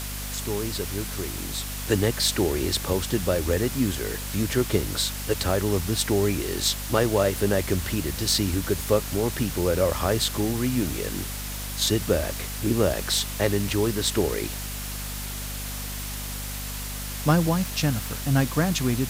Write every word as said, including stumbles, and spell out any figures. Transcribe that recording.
Stories of your dreams. The next story is posted by Reddit user Future Kings. The title of the story is, My wife and I competed to see who could fuck more people at our high school reunion. Sit back, relax, and enjoy the story. My wife Jennifer and I graduated